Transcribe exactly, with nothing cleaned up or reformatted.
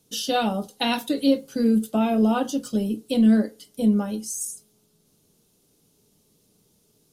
shelved after it proved biologically inert in mice.